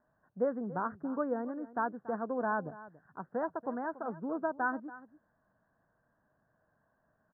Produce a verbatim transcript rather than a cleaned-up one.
Desembarque em Goiânia, no estádio Serra Dourada. A festa começa às duas da tarde